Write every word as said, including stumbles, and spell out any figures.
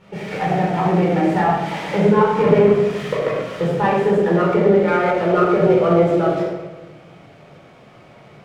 I have probably made myself, is not giving the spices, I'm not giving the garlic, I'm not giving the onions much.